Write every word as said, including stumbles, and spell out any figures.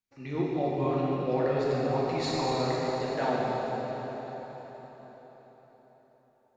New Auburn borders the northeast corner of the town.